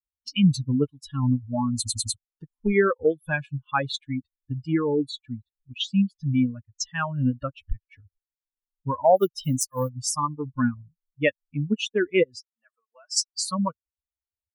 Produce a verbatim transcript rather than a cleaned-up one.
into the little town of Wandsworth, the queer, old-fashioned high street, the dear old street, which seems to me like a town in a Dutch picture, where all the tints are of a somber brown, yet in which there is, nevertheless, somewhat